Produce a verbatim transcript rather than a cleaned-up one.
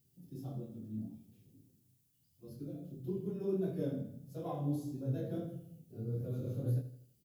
تسعة فاصلة اتنين واحد. خلاص كده الطول كله قلنا كام؟ سبعة ونص، يبقى ده كام؟ ثلاثة خمسة.